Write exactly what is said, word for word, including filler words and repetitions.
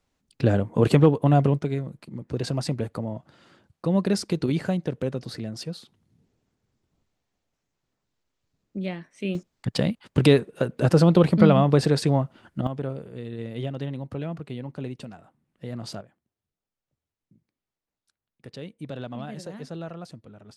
Claro. O, por ejemplo, una pregunta que, que me podría ser más simple es como, ¿cómo crees que tu hija interpreta tus silencios? Ya, sí. ¿Cachai? Porque a- hasta ese momento, por ejemplo, la Ujú. mamá puede ser así como, no, pero eh, ella no tiene ningún problema porque yo nunca le he dicho nada. Ella no sabe. ¿Cachai? Y para la Es mamá esa, verdad. esa es la relación, pues la relación